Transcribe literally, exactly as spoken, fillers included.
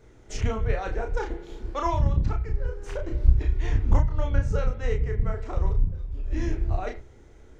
पे आ जाता है, रो रो थक जाता है, घुटनों में सर दे के बैठा रोता है। आज